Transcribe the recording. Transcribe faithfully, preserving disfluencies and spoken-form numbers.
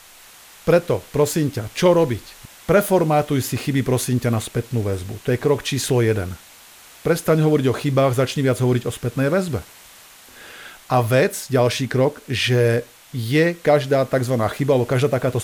Preto, prosím ťa, čo robiť? Preformátuj si chyby, prosím ťa, na spätnú väzbu. To je krok číslo jeden. Prestaň hovoriť o chybách, začni viac hovoriť o spätnej väzbe. A vec, ďalší krok, že je každá tzv. chyba, alebo každá takáto